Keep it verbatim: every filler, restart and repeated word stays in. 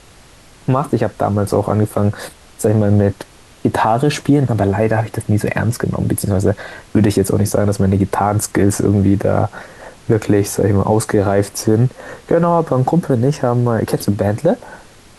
gemacht. Ich habe damals auch angefangen, sag ich mal, mit Gitarre spielen, aber leider habe ich das nie so ernst genommen, beziehungsweise würde ich jetzt auch nicht sagen, dass meine Gitarrenskills irgendwie da wirklich, sag ich mal, ausgereift sind. Genau, aber ein Kumpel und ich haben mal, kennst du Bandlab?